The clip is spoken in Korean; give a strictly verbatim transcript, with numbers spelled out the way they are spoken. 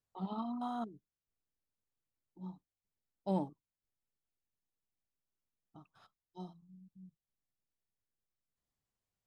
아, 어, 어, 어, 어.